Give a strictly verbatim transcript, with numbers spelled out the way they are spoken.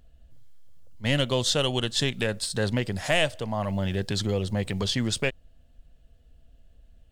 Man will go settle with a chick that's that's making half the amount of money that this girl is making, but she respects